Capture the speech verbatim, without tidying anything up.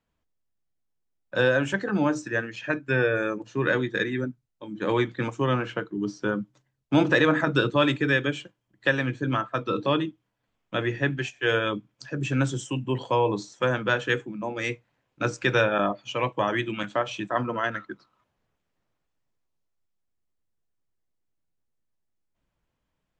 آه، انا مش فاكر الممثل، يعني مش حد آه، مشهور قوي تقريبا، او مش- أو يمكن مشهور انا مش فاكره، بس آه، المهم تقريبا حد ايطالي كده يا باشا، بيتكلم الفيلم عن حد ايطالي ما بيحبش آه، ما بيحبش الناس السود دول خالص، فاهم بقى؟ شايفهم ان هم ايه، ناس كده حشرات وعبيد وما ينفعش يتعاملوا معانا كده.